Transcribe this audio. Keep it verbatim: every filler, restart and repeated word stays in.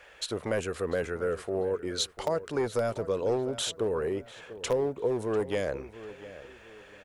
of Measure for Measure, therefore, is partly that of an old story told over again.